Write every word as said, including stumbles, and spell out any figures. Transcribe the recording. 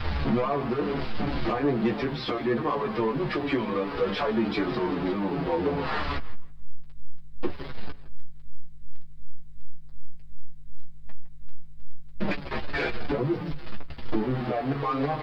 Vardı. Aynen getirip söyleyelim Ahmet'e onu. Çok iyi olur hatta. Çayla içeriz onu. Güzel olur vallahi. Yalnız bugün benli manyak